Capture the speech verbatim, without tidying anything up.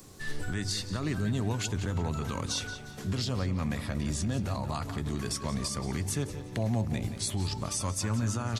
Već da li do nje uopšte trebalo da dođe? Država ima mehanizme da ovakve ljude skloni sa ulice, pomogne im služba socijalne zaštite,